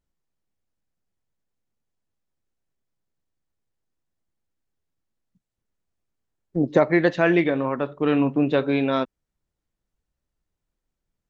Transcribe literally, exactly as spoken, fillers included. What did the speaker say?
চাকরিটা ছাড়লি কেন হঠাৎ করে? নতুন চাকরি না?